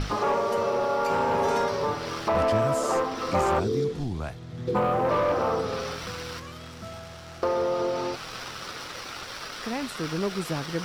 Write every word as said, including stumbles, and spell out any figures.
Večeras iz Radio Pule. Krajem studenog u Zagrebu